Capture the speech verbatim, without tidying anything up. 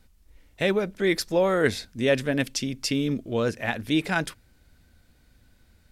Hey Web three Explorers, the Edge of N F T team was at VeeCon